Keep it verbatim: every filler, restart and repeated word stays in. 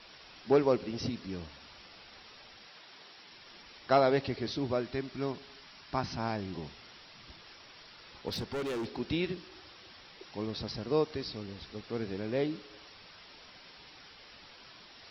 Vuelvo al principio. Cada vez que Jesús va al templo, pasa algo. O se pone a discutir con los sacerdotes o los doctores de la ley,